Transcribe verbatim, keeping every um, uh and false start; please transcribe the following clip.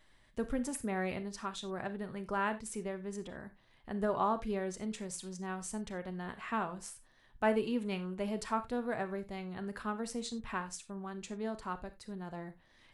Though Princess Mary and Natasha were evidently glad to see their visitor, and though all Pierre's interest was now centered in that house, by the evening they had talked over everything, and the conversation passed from one trivial topic to another,